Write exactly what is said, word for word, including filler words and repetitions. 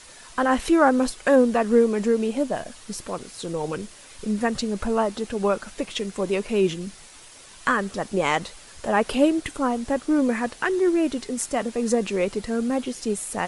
"And I fear I must own that rumour drew me hither," responded Sir Norman, inventing a polite little work of fiction for the occasion. "And let me add, that I came to find that rumour had underrated instead of exaggerated her Majesty's sad